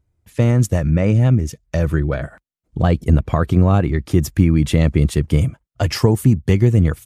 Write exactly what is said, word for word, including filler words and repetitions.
fans that mayhem is everywhere. Like in the parking lot at your kid's Pee Wee championship game. A trophy bigger than your